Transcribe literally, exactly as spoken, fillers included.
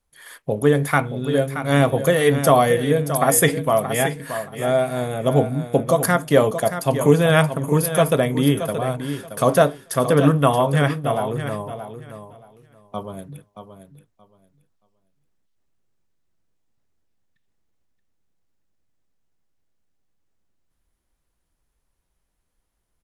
ผมก็ยังทันผมก็เรื่องยังทันเออผมเรื่องก็ยังเอนจอยเออผมก็เรื่องคลาสสิกแบบเนี้ยคลาสสิกแบบเนี้ยแล้วเออแล้วผมเออเออผมก็คาบแล้วผมผมเกี่ยวกับทอมก็คาบเกี่ยวกับครูซนะทอมครูซทอมครูซก็แสดงดีทอมครูซก็แต่ว่าแสดงดีแต่ว่าเขาจะเขาจะเป็นเขาจะรุ่นน้องใช่ไหมเขาจะเป็นรุ่นดาราน้องใช่ไหมรุ่นน้องดารารุ่นน้องประมาณนี้ประมาณนี้ประมาณนี้ประมาณนี้